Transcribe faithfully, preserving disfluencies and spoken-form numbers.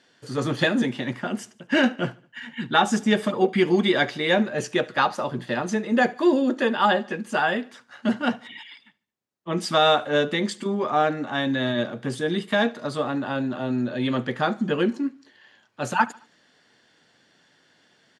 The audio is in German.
du das im Fernsehen kennen kannst. Lass es dir von Opi Rudi erklären. Es gab es auch im Fernsehen in der guten alten Zeit. Und zwar äh, denkst du an eine Persönlichkeit, also an, an, an jemand Bekannten, Berühmten, er sagt,